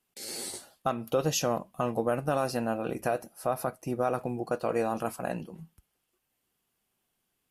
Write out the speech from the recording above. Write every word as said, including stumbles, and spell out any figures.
Amb tot això, el Govern de la Generalitat fa efectiva la convocatòria del referèndum.